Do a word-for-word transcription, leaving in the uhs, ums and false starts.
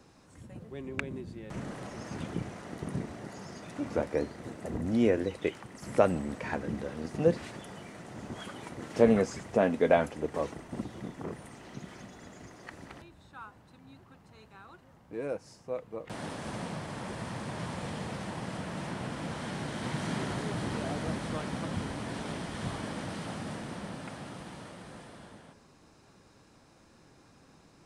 When, when is the end? Looks like a, a Neolithic sun calendar, isn't it? Telling us it's time to go down to the pub. Shot, Tim, you could take out? Yes, that... that.